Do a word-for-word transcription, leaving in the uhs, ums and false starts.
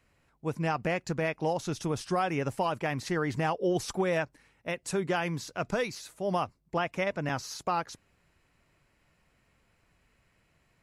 With now back-to-back losses to Australia, the five-game series now all square at two games apiece. Former Black Cap and now Sparks